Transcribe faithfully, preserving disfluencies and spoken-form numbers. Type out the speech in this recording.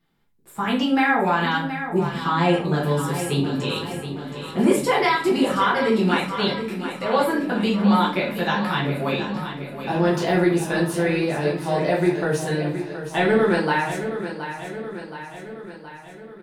finding marijuana, finding marijuana with high with levels high of C B D. C B D. And this turned out to be harder than you might think. There wasn't a big market for that kind of weed. I went to every dispensary, I called every person. I remember my last, I remember my last, I remember my last, I remember my last.